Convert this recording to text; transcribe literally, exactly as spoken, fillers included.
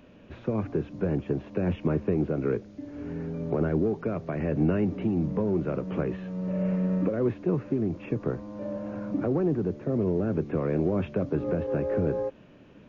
Softest bench and stashed my things under it. When I woke up, I had nineteen bones out of place. But I was still feeling chipper. I went into the terminal lavatory and washed up as best I could.